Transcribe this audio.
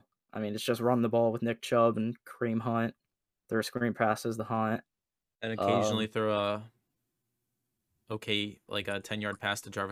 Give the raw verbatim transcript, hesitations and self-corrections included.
I mean, it's just run the ball with Nick Chubb and Kareem Hunt. Throw screen passes to Hunt. And occasionally um, throw a okay, like a ten-yard pass to Jarvis